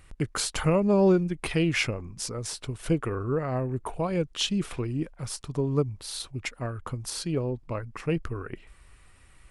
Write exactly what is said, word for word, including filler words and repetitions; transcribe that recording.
External indications as to figure are required chiefly as to the limbs, which are concealed by drapery.